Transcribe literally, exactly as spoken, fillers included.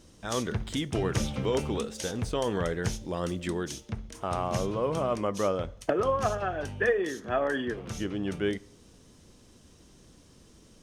Founder, keyboardist, vocalist, and songwriter, Lonnie Jordan. Aloha, my brother. Aloha, Dave. How are you? Giving you big